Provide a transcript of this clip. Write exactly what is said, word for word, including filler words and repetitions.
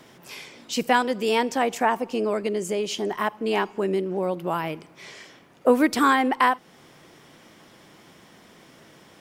She founded the anti-trafficking organization Apniap Women Worldwide. Over time, Ap